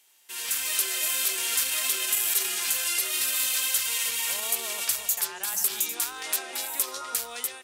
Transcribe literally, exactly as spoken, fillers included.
તારા સિવાય